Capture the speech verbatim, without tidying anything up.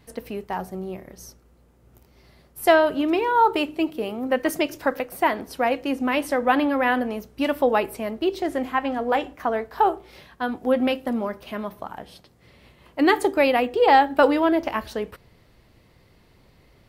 just a few thousand years. So you may all be thinking that this makes perfect sense, right? These mice are running around on these beautiful white sand beaches, and having a light colored coat um, would make them more camouflaged. And that's a great idea, but we wanted to actually